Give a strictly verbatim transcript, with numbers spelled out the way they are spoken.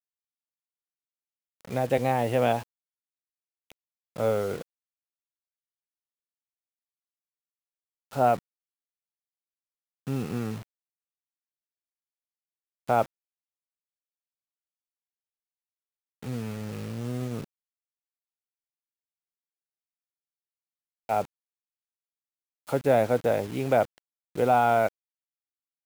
น่าจะง่ายใช่ไหมเออครับอืมอืมครับอืมครับเข้าใจเข้าใจยิ่งแบบเวลา